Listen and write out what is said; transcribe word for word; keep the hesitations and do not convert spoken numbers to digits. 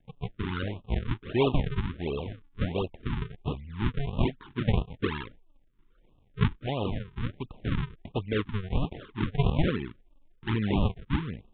Of making